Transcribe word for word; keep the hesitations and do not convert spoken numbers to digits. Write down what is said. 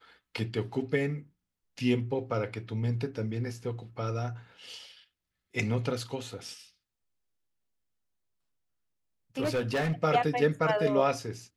que te ocupen tiempo para que tu mente también esté ocupada en otras cosas. O sea, Fíjate que ya en había parte, ya en parte lo pensado, haces.